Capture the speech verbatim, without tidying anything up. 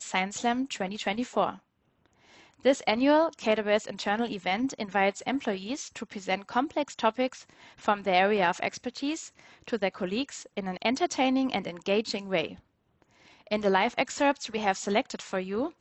Science Slam twenty twenty-four. This annual K W S internal event invites employees to present complex topics from their area of expertise to their colleagues in an entertaining and engaging way. In the live excerpts we have selected for you,